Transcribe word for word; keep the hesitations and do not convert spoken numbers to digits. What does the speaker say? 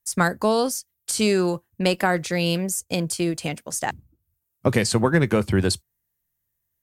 SMART goals to make our dreams into tangible steps. Okay, so we're going to go through this